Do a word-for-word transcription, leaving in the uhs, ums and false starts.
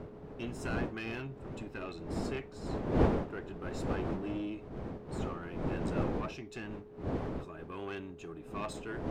Inside Man from two thousand six, directed by Spike Lee, starring Denzel Washington, Clive Owen, Jodie Foster.